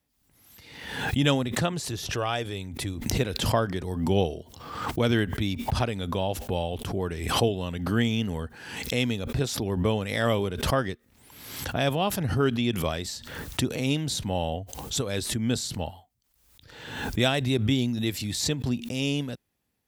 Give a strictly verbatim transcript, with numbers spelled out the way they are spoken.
You know, when it comes to striving to hit a target or goal, whether it be putting a golf ball toward a hole on a green or aiming a pistol or bow and arrow at a target, I have often heard the advice to aim small so as to miss small. The idea being that if you simply aim at